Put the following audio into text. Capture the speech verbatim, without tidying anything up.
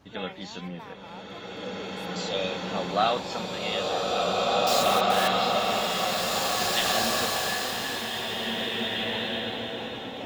particular piece of music. So how loud something is, or how soft.